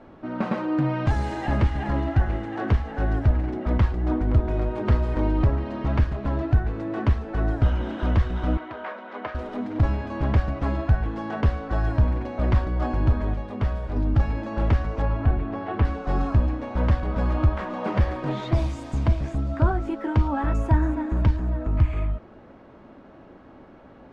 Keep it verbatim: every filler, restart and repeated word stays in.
Кофе, круассан.